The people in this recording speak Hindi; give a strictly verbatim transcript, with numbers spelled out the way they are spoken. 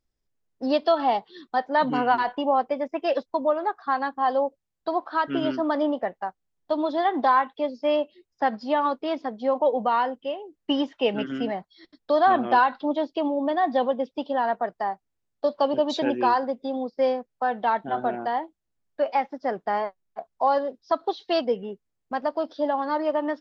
ये तो है। मतलब हम्म भगाती बहुत है, जैसे कि उसको बोलो ना खाना खा लो तो वो खाती है, हम्म। जैसे मन ही नहीं करता। तो मुझे ना डांट के, जैसे सब्जियां होती है, सब्जियों को उबाल के पीस के हम्म मिक्सी हम्म। में, तो ना हाँ हाँ। डांट के मुझे उसके मुंह में ना जबरदस्ती खिलाना पड़ता है। तो कभी कभी तो अच्छा जी। निकाल देती है मुंह से, पर डांटना हाँ हाँ। पड़ता है। तो ऐसे चलता है। और सब कुछ फेंक देगी। मतलब कोई खिलौना भी अगर मैं